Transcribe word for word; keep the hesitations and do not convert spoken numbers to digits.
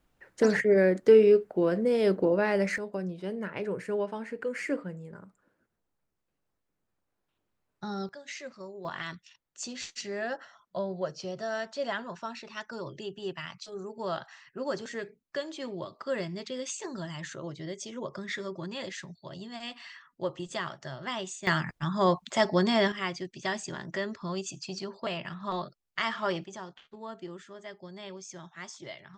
就是对于国内国外的生活，你觉得哪一种生活方式更适合你呢？嗯，更适合我啊。其实，呃，我觉得这两种方式它各有利弊吧。就如果如果就是根据我个人的这个性格来说，我觉得其实我更适合国内的生活，因为我比较的外向，然后在国内的话就比较喜欢跟朋友一起聚聚会，然后爱好也比较多。比如说在国内，我喜欢滑雪，然后